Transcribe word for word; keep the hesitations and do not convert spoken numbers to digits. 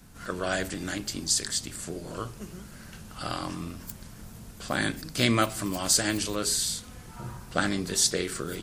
arrived in nineteen sixty-four. Mm-hmm. Um, plan, came up from Los Angeles, planning to stay for a